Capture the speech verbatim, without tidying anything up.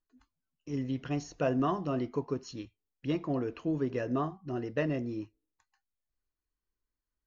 Il vit principalement dans les cocotiers, bien qu'on le trouve également dans les bananiers.